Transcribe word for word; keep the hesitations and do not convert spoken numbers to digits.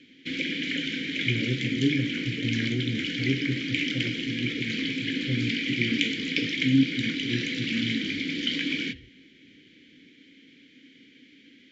На это время международное сообщество стало свидетелем потрясающих периодов деспотии и репрессий в мире.